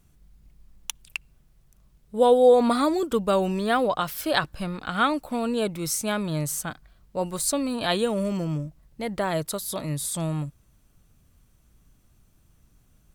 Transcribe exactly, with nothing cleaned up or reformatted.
Wɔwoo Mahamudu Bawumia wɔ afe apem ahankron ne aduosia mmiɛnsa wɔ bosome Ayɛnhu mu mu ne da a ɛtɔ so nson mu.